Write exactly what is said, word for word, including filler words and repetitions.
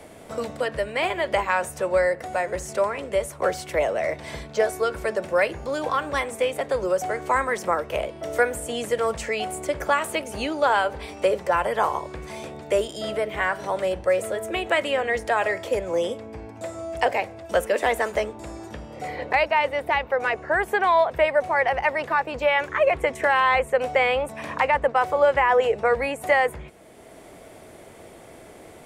who put the man of the house to work by restoring this horse trailer. Just look for the bright blue on Wednesdays at the Lewisburg Farmers Market. From seasonal treats to classics you love, they've got it all. They even have homemade bracelets made by the owner's daughter, Kinley. Okay, let's go try something. All right, guys, it's time for my personal favorite part of every coffee jam. I get to try some things. I got the Buffalo Valley Baristas